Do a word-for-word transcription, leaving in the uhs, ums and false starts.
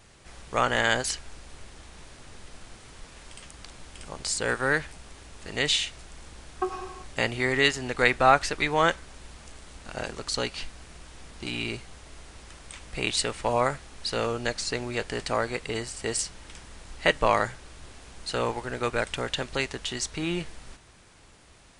run as on server, finish, and here it is in the gray box that we want. Uh, it looks like the page so far. So next thing we have to target is this head bar. So we're going to go back to our template, which is P,